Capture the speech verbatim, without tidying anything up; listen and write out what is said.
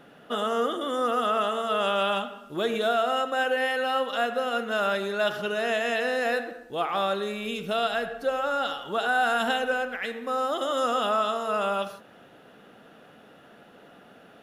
ويامر إلو أذناي الأخرين وعلي ثأتا وآهرا عماخ